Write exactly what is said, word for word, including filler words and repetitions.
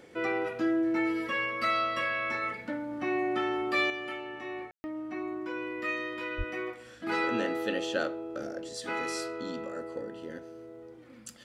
And then finish up uh, just with this E bar chord here.